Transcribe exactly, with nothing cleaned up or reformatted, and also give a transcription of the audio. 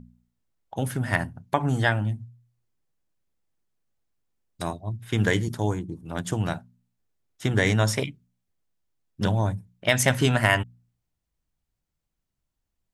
Cũng phim Hàn Park Min Young nhé. Đó, phim đấy thì thôi, nói chung là phim đấy nó sẽ, đúng rồi, em xem phim Hàn.